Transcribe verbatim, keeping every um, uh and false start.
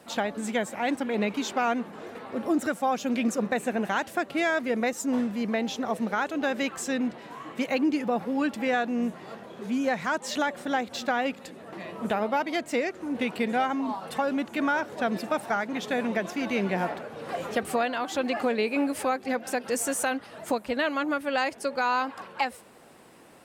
Schalten sich erst ein zum Energiesparen. Und unsere Forschung ging es um besseren Radverkehr. Wir messen, wie Menschen auf dem Rad unterwegs sind, wie eng die überholt werden, wie ihr Herzschlag vielleicht steigt. Und darüber habe ich erzählt. Und die Kinder haben toll mitgemacht, haben super Fragen gestellt und ganz viele Ideen gehabt. Ich habe vorhin auch schon die Kollegin gefragt. Ich habe gesagt, ist es dann vor Kindern manchmal vielleicht sogar